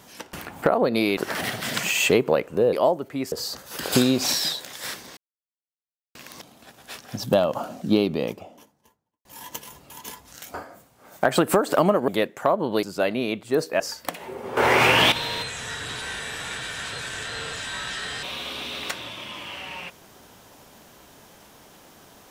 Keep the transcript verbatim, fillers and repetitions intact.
Probably need shape like this. All the pieces. Piece. It's about yay big. Actually, first I'm gonna get probably as I need just as.